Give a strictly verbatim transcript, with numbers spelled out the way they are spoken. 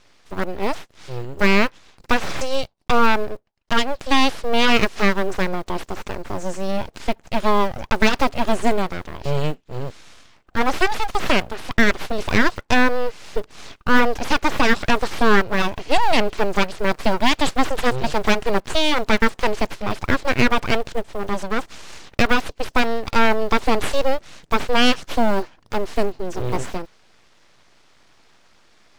worden ist, war, dass sie ähm, eigentlich mehr Erfahrung sammelt durch das Ganze. Also sie kriegt ihre, erweitert ihre Sinne dadurch. Mhm. Mhm. Und das fand ich interessant, das, ah, das will ich auch. Ähm, und ich habe das ja auch einfach so mal hinnehmen können, sag ich mal, theoretisch, wissenschaftlich und sagen können, okay, und darauf kann ich jetzt vielleicht auch eine Arbeit anknüpfen oder sowas. Aber ich habe mich dann ähm, dafür entschieden, das nachzuempfinden so ein bisschen.